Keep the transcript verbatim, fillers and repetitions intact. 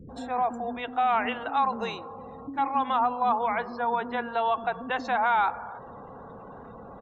أشرف بقاع الأرض كرمها الله عز وجل وقدسها